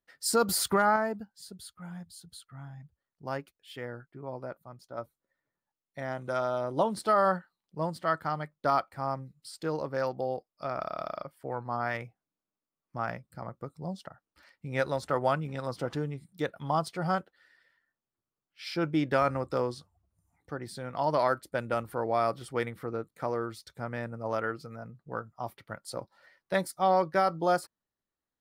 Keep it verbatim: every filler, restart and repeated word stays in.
Subscribe, subscribe, subscribe, like, share, do all that fun stuff. And uh, Lone Star, lone star comic dot com, still available uh, for my my comic book, Lone Star. You can get Lone Star one, you can get Lone Star two, and you can get Monster Hunt. Should be done with those pretty soon. All the art's been done for a while, just waiting for the colors to come in and the letters, and then we're off to print. So thanks all. God bless.